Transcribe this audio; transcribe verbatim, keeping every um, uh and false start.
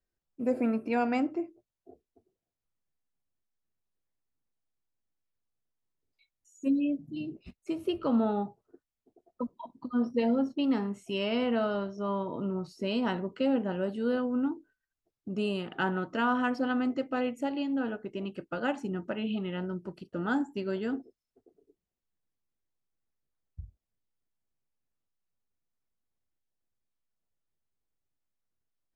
Definitivamente. Sí, sí, sí, sí, como, como consejos financieros o no sé, algo que de verdad lo ayude a uno de, a no trabajar solamente para ir saliendo de lo que tiene que pagar, sino para ir generando un poquito más, digo yo.